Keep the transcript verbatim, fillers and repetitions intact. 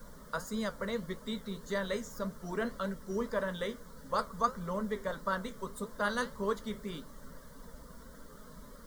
ਅਸੀਂ ਆਪਣੇ ਵਿੱਤੀ ਟੀਚਿਆਂ ਲਈ ਸੰਪੂਰਨ ਅਨੁਕੂਲ ਕਰਨ ਲਈ ਵੱਖ-ਵੱਖ ਲੋਨ ਵਿਕਲਪਾਂ ਦੀ ਉਤਸੁਕਤਾ ਨਾਲ ਖੋਜ ਕੀਤੀ।